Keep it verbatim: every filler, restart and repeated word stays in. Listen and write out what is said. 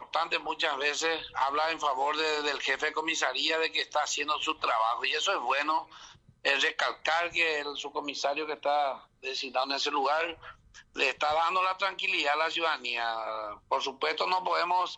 Muchas veces habla en favor de, del jefe de comisaría de que está haciendo su trabajo, y eso es bueno, es recalcar que el subcomisario que está designado en ese lugar le está dando la tranquilidad a la ciudadanía. Por supuesto no podemos